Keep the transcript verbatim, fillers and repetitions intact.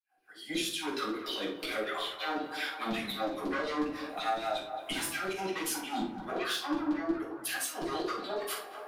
Used to it to like carry on and things on the road. Uh, is there anything that works on the road? That's a little bit